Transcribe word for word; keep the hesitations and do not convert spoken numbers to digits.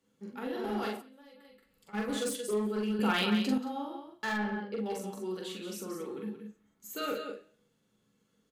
I don't know. I feel like I was just overly kind to her, and it wasn't cool that she was so rude. So